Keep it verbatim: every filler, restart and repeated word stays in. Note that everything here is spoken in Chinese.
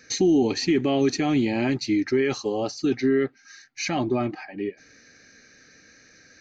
素细胞将沿脊椎和四肢上端排列。